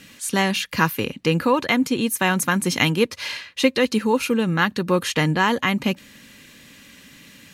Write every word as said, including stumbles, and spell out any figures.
slash Kaffee den Code M T I zweiundzwanzig eingebt, schickt euch die Hochschule Magdeburg-Stendal ein Pack